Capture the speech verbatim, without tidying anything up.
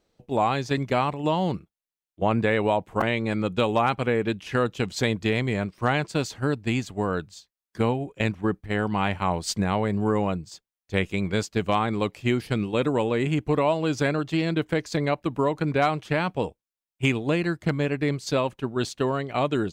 lies in God alone. One day while praying in the dilapidated church of Saint Damien, Francis heard these words, "Go and repair my house, now in ruins." Taking this divine locution literally, he put all his energy into fixing up the broken-down chapel. He later committed himself to restoring others